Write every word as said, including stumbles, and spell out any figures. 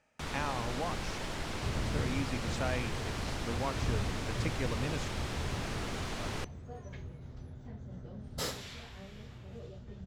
our watch. It's very easy to say it's the watch of a particular ministry.